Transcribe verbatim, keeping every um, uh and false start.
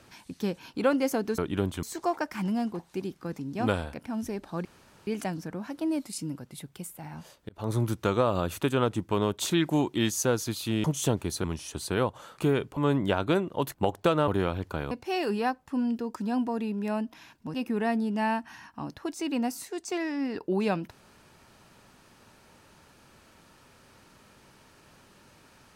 이렇게 이런 데서도 이런 좀... 수거가 가능한 곳들이 있거든요. 네. 그러니까 평소에 버릴 장소로 확인해 두시는 것도 좋겠어요. 네, 방송 듣다가 휴대전화 뒷번호 칠구일사 쓰시 청취자님께서 질문 주셨어요. 이렇게 보면 약은 어떻게 먹다나 버려야 할까요? 폐의약품도 그냥 버리면 뭐 교란이나 어, 토질이나 수질 오염